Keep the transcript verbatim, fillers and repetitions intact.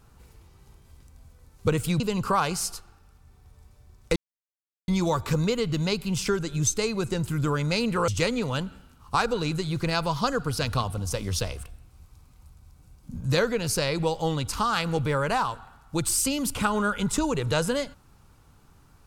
But if you believe in Christ, and you are committed to making sure that you stay with him through the remainder of genuine, I believe that you can have one hundred percent confidence that you're saved. They're going to say, well, only time will bear it out, which seems counterintuitive, doesn't it?